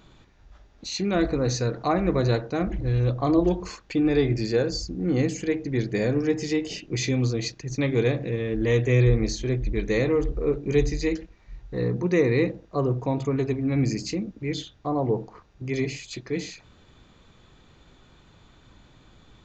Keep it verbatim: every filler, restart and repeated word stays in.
Şimdi arkadaşlar aynı bacaktan e, analog pinlere gideceğiz. Niye? Sürekli bir değer üretecek. Işığımızın şiddetine göre e, L D R'miz sürekli bir değer üretecek. E, bu değeri alıp kontrol edebilmemiz için bir analog giriş çıkış